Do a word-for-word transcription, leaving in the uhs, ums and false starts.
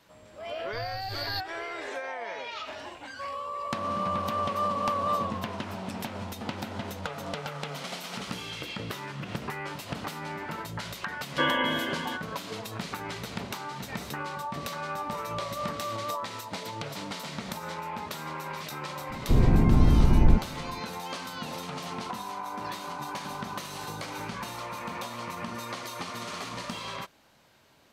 Where's the music?